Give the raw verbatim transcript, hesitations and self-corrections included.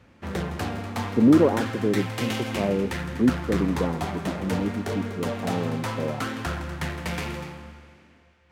The needle-activated Tensify breech-loading gun will become an major feature of firearms thereafter.